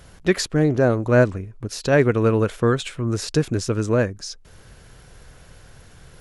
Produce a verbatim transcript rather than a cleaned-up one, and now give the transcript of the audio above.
Dick sprang down gladly, but staggered a little at first from the stiffness of his legs.